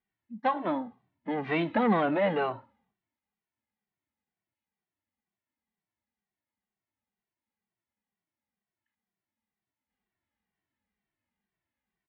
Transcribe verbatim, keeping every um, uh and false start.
Então não. Não vem então não, é melhor.